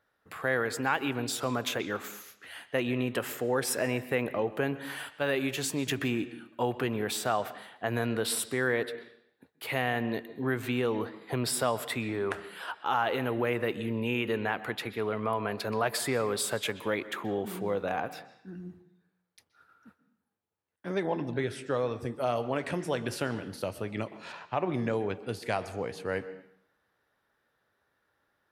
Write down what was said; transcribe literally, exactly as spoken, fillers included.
Prayer is not even so much that you're that you need to force anything open, but that you just need to be open yourself, and then the Spirit can reveal himself to you uh, in a way that you need in that particular moment. And Lectio is such a great tool for that. Mm-hmm. I think one of the biggest struggles, I think, uh, when it comes to like discernment and stuff, like, you know, how do we know it's God's voice, right?